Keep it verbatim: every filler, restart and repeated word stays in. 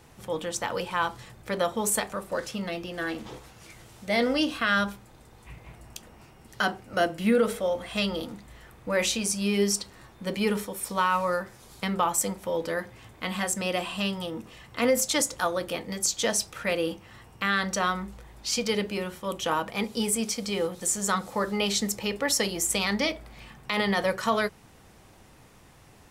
folders that we have for the whole set for fourteen ninety-nine. Then we have a, a beautiful hanging where she's used the beautiful flower embossing folder and has made a hanging, and it's just elegant and it's just pretty, and um, she did a beautiful job and easy to do. This is on Coordinations paper, so you sand it and another color